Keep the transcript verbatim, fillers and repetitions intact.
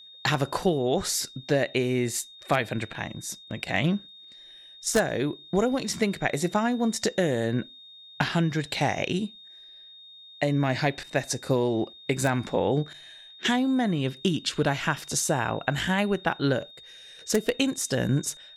have a course that is five hundred pounds, okay? So what I want you to think about is if I wanted to earn one hundred K in my hypothetical example, how many of each would I have to sell and how would that look? So for instance,